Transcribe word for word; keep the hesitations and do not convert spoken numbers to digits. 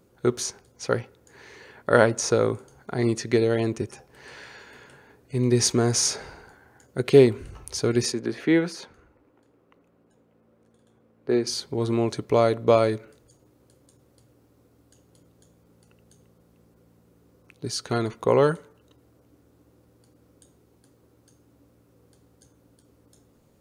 Oops, sorry. All right, so I need to get oriented in this mess. Okay, so this is the diffuse. This was multiplied by this kind of color.